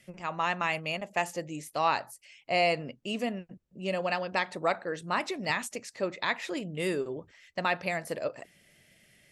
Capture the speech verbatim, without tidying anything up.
how my mind manifested these thoughts. And even, you know, when I went back to Rutgers, my gymnastics coach actually knew that my parents had